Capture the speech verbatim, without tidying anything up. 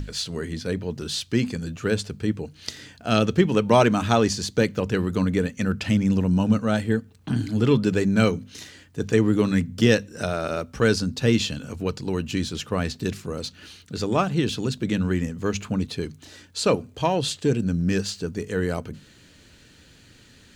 where he's able to speak and address the people. Uh, the people that brought him, I highly suspect, thought they were going to get an entertaining little moment right here. Little did they know that they were going to get a presentation of what the Lord Jesus Christ did for us. There's a lot here, so let's begin reading it. Verse twenty-two. So Paul stood in the midst of the Areopagus